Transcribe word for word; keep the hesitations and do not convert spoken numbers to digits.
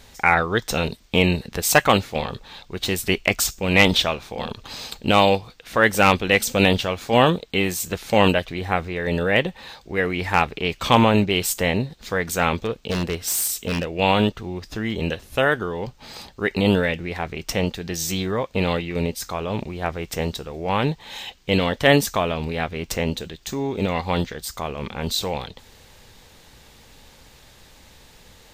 are written in the second form, which is the exponential form. Now, for example, the exponential form is the form that we have here in red, where we have a common base ten, for example, in this, in the one, two, three, in the third row, written in red, we have a ten to the zero. In our units column, we have a ten to the one. In our tens column, we have a ten to the two. In our hundreds column, and so on.